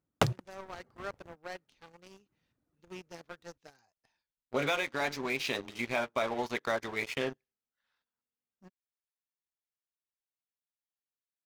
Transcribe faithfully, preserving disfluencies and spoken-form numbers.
Even though I grew up in a red county, we never did that. What about at graduation? Did you have Bibles at graduation?